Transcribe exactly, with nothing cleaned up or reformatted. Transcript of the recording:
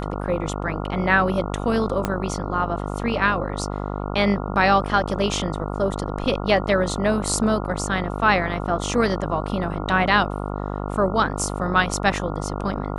the crater's brink, and now we had toiled over recent lava for three hours, and by all calculations were close to the pit, yet there was no smoke or sign of fire, and I felt sure that the volcano had died out for once, for my special disappointment.